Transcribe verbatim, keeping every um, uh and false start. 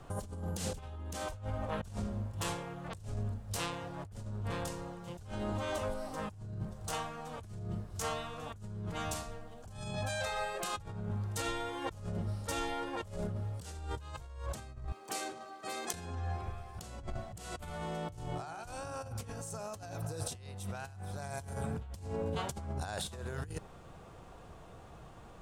I'll have to change my plan. I should have realized